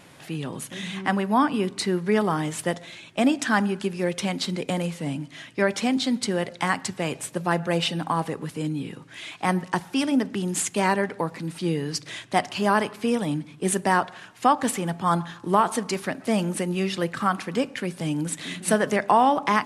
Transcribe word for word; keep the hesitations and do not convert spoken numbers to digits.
feels. Mm-hmm. And we want you to realize that anytime you give your attention to anything, your attention to it activates the vibration of it within you. And a feeling of being scattered or confused, that chaotic feeling, is about focusing upon lots of different things, and usually contradictory things, mm-hmm. so that they're all acting